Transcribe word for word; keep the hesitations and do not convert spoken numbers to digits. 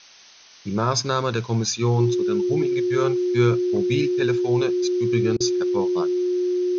Die Maßnahme der Kommission zu den Roaming-Gebühren für Mobiltelefone ist übrigens hervorragend.